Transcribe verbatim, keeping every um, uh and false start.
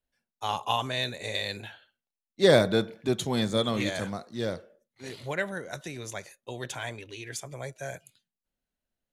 Uh, Amen and yeah, the the twins. I know yeah. you're talking about. Yeah, whatever. I think it was like Overtime Elite or something like that.